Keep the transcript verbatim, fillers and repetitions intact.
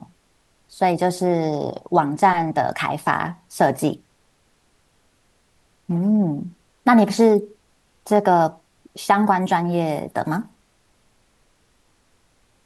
所以就是网站的开发设计。嗯，那你不是这个相关专业的吗？